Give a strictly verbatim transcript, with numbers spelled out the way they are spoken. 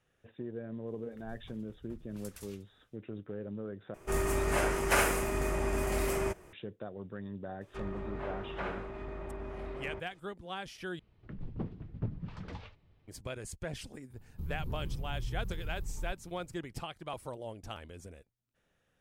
see them a little bit in action this weekend, which was which was great. I'm really excited. That we're bringing back from the group last year. Yeah, that group last year, but especially that bunch last year. That's that's that's one's going to be talked about for a long time, isn't it?